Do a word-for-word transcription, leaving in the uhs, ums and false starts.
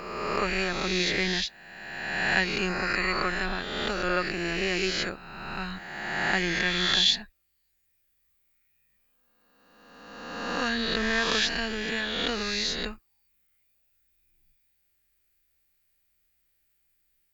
Corría por mis venas. Al tiempo que recordaba todo lo que me había dicho al entrar en casa. ¿Cuánto me ha costado ya todo esto?